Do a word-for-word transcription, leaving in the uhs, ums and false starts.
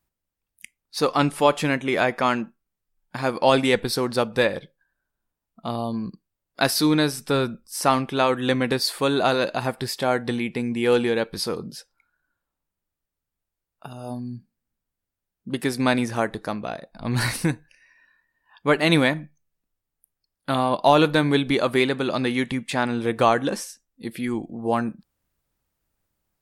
So unfortunately, I can't have all the episodes up there. Um, as soon as the SoundCloud limit is full, I'll have to start deleting the earlier episodes. Um, because money's hard to come by. Um, but anyway, uh, all of them will be available on the YouTube channel regardless, if you want